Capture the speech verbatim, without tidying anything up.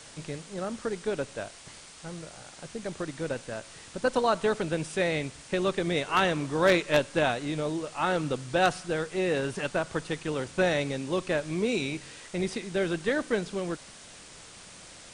thinking, you know, I'm pretty good at that. I'm, I think I'm pretty good at that. But that's a lot different than saying, hey, look at me, I am great at that. You know, I am the best there is at that particular thing, and look at me. And you see, there's a difference when we're